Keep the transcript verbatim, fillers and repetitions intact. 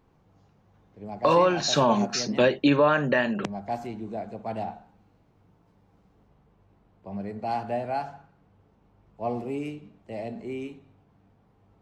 Terima kasih. All songs by Iwan Dandu. Terima kasih juga kepada pemerintah daerah, Polri, T N I,